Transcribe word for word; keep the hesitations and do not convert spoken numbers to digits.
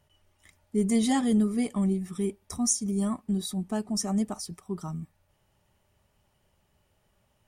Les déjà rénovés en livrée Transilien ne sont pas concernés par ce programme.